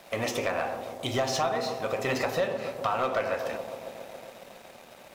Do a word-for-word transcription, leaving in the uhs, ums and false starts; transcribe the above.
en este canal. Y ya sabes lo que tienes que hacer para no perderte.